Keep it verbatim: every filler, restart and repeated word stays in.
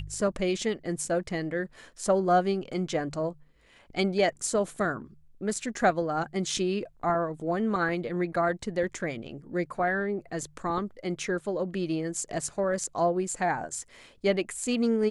so patient and so tender, so loving and gentle, and yet so firm. Mister Trévèllat and she are of one mind in regard to their training, requiring as prompt and cheerful obedience as Horace always has, yet exceedingly